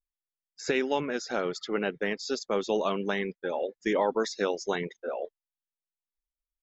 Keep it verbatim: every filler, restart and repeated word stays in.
Salem is host to an advanced disposal owned landfill, the Arbors Hills Landfill.